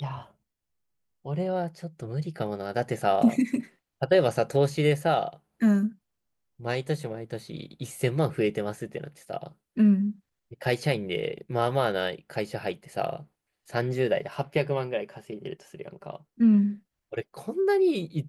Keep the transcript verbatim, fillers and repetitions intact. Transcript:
いや、俺はちょっと無理かもな。だってさ、例えばさ、投資でさ、うん、毎年毎年せんまん増えてますってなってさ、うん、会社員で、まあまあな会社入ってさ、さんじゅう代ではっぴゃくまんぐらい稼いでるとするやんか。うん。俺、こんなにい